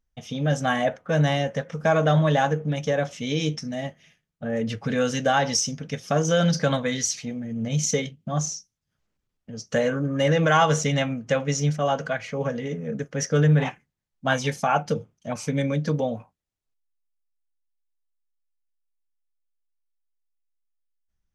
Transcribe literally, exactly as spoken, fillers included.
Enfim, mas na época, né, até pro cara dar uma olhada como é que era feito, né, é, de curiosidade, assim, porque faz anos que eu não vejo esse filme, nem sei. Nossa, eu até nem lembrava, assim, né, até o vizinho falar do cachorro ali, depois que eu lembrei. Mas, de fato, é um filme muito bom.